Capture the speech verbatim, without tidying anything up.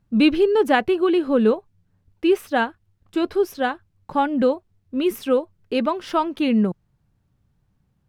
বিভিন্ন জাতিগুলি হল তিসরা, চথুসরা, খণ্ড, মিশ্র এবং সংকীর্ণ।